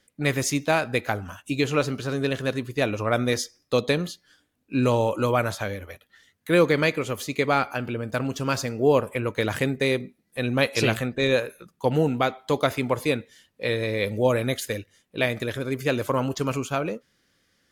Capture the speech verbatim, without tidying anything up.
necesita de calma y que eso las empresas de inteligencia artificial, los grandes tótems, lo, lo van a saber ver. Creo que Microsoft sí que va a implementar mucho más en Word, en lo que la gente, en el, sí. en la gente común va, toca cien por ciento eh, en Word, en Excel, la inteligencia artificial de forma mucho más usable.